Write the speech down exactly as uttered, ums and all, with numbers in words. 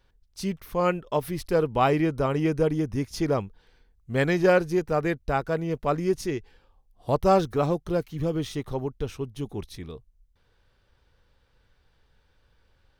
চিটফাণ্ড অফিসটার বাইরে দাঁড়িয়ে দাঁড়িয়ে দেখছিলাম ম্যানেজার যে তাদের টাকা নিয়ে পালিয়েছে, হতাশ গ্রাহকরা কীভাবে সে খবরটা সহ্য করছিল।